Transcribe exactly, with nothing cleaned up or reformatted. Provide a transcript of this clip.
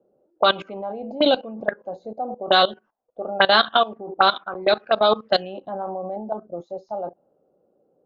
Quan finalitzi la contractació temporal, tornarà a ocupar el lloc que va obtenir en el moment del procés selectiu.